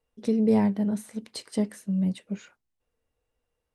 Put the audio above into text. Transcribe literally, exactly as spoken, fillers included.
Bir yerden asılıp çıkacaksın mecbur.